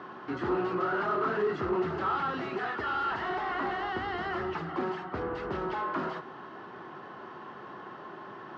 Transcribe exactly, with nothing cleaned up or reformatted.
झूम बराबर झूम काली घटा है।